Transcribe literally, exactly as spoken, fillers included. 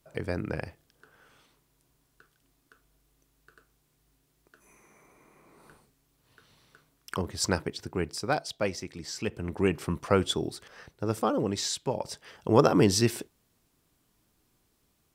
event there. Or we can snap it to the grid. So that's basically slip and grid from Pro Tools. Now the final one is spot. And what that means is if